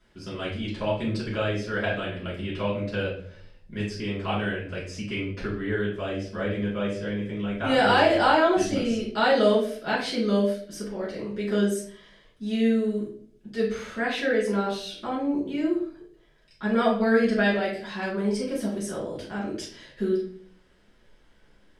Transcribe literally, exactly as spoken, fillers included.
And like, are you talking to the guys who are headlining? Like, are you talking to Mitski and Connor and like seeking career advice, writing advice, or anything like that? Yeah, I, I honestly, business? I love, actually love supporting, because you, the pressure is not on you. I'm not worried about like how many tickets have we sold and who